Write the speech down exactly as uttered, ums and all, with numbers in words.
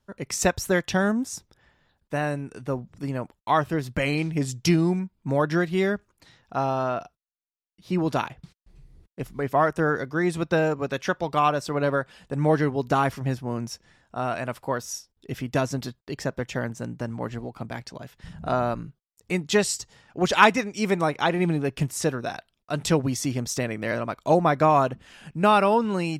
accepts their terms, then the you know Arthur's bane, his doom, Mordred here, uh, he will die. If if Arthur agrees with the with the triple goddess or whatever, then Mordred will die from his wounds. Uh, and of course, if he doesn't accept their terms, then then Mordred will come back to life. Um, in just which I didn't even like. I didn't even like, consider that until we see him standing there, and I'm like, oh my god! Not only